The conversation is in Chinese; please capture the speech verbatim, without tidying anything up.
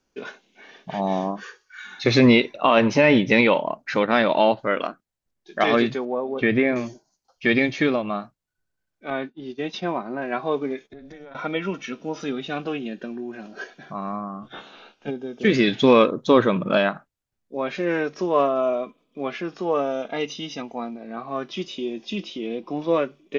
对吧？哦，就是你哦，你现在已经有手上有 offer 了，然后对对对，我我决定决定去了吗？呃已经签完了，然后这个这个还没入职，公司邮箱都已经登录上了。啊，对对对，具体做做什么的呀？我是做我是做 I T 相关的，然后具体具体工作得